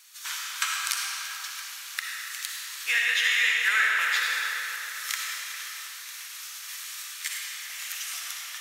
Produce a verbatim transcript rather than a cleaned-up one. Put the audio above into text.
Yeah, this game very much.